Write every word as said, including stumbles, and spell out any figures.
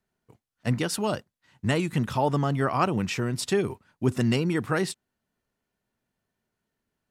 And guess what? Now you can call them on your auto insurance too with the Name Your Price